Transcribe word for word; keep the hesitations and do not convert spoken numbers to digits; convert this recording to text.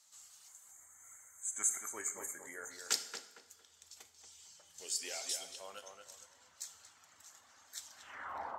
It's just the collision with the deer. Was the accident on it?